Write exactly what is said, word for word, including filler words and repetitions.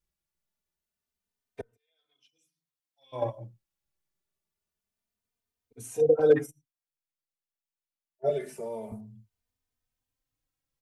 اه، السير اليكس. اليكس اه.